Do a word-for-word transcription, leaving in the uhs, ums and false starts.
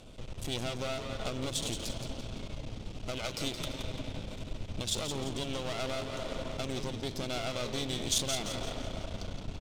في هذا المسجد العتيق. نسأله جل وعلا أن يثبتنا على دين الإسلام